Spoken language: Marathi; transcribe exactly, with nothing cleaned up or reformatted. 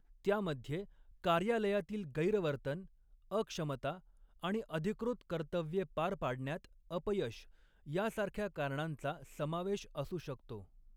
त्यामध्ये कार्यालयातील गैरवर्तन, अक्षमता आणि अधिकृत कर्तव्ये पार पाडण्यात अपयश यासारख्या कारणांचा समावेश असू शकतो.